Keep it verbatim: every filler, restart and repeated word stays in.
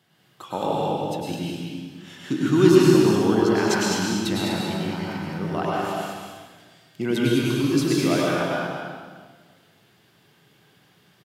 Called to be. Who is it the Lord is asking you to have an impact in your life? You know, as we conclude this video, I